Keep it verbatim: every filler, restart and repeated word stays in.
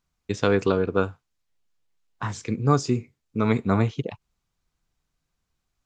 que saber la verdad. Ah, es que no, sí, no me no me gira.